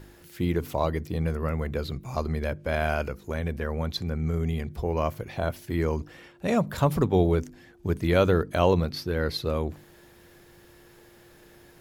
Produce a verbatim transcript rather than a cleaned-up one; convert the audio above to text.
Feet of fog at the end of the runway doesn't bother me that bad. I've landed there once in the Mooney and pulled off at half field. I think I'm comfortable with, with the other elements there, so